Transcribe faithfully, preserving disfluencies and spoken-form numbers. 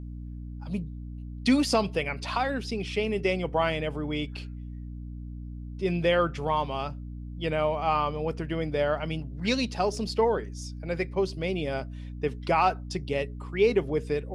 I mean, do something. I'm tired of seeing Shane and Daniel Bryan every week in their drama, you know, um, and what they're doing there. I mean, really tell some stories. And I think post-Mania, they've got to get creative with it.